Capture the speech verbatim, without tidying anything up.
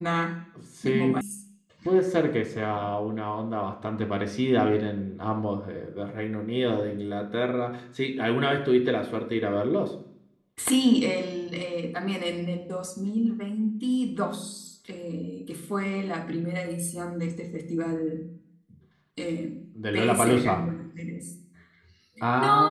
Nah, Mismo sí. país. Puede ser que sea una onda bastante parecida, vienen ambos de, de Reino Unido, de Inglaterra. Sí, ¿alguna vez tuviste la suerte de ir a verlos? Sí, el, eh, también en el dos mil veintidós, eh, que fue la primera edición de este festival eh, De Lollapalooza. P S acá en Buenos Aires. No, Ah,